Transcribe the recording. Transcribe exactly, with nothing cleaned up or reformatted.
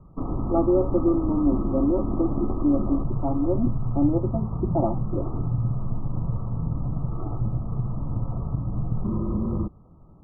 L'àrea per un moment de més consistia principalment en herbes i paràcies.